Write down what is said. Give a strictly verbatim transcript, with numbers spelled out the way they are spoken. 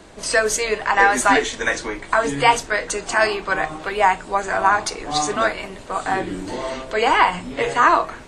so soon, and I was, was like, literally the next week. I was yeah. desperate to tell you, but uh, but yeah, I wasn't allowed to, which is annoying. But um, but yeah, it's out.